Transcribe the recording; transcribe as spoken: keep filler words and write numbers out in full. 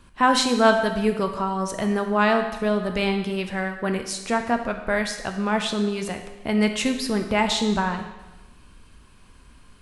How she loved the bugle calls and the wild thrill the band gave her when it struck up a burst of martial music and the troops went dashing by.